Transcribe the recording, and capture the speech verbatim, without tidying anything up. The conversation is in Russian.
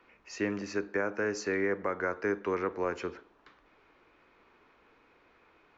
семьдесят пятая серия богатые тоже плачут